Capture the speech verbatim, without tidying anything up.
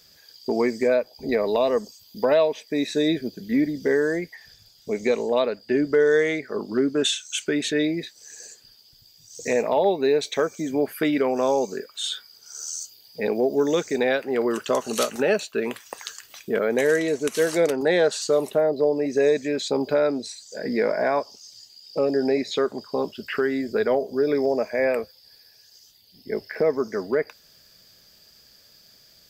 But we've got, you know, a lot of browse species with the beautyberry. We've got a lot of dewberry or rubus species. And all this, turkeys will feed on all this. And what we're looking at, you know, we were talking about nesting, you know, in areas that they're going to nest, sometimes on these edges, sometimes, you know, out underneath certain clumps of trees. They don't really want to have, you know, cover direct.